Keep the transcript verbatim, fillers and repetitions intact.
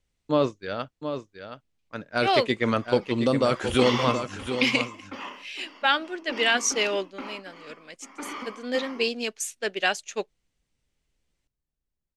Olmazdı ya. Olmazdı ya. Hani erkek Yok. egemen Erkek toplumdan daha egemen kötü toplumdan daha olmazdı. kötü olmazdı. Ben burada biraz şey olduğunu inanıyorum açıkçası. Kadınların beyin yapısı da biraz çok